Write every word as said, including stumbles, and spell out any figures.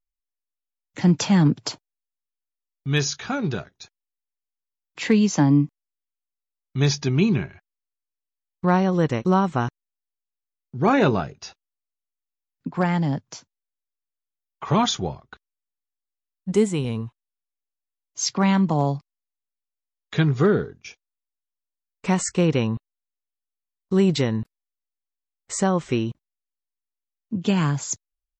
contempt, misconduct, treason, misdemeanor, rhyolitic lava, rhyolite, granite, crosswalk, dizzying, scramble, converge, cascading, legion, selfie, gasp,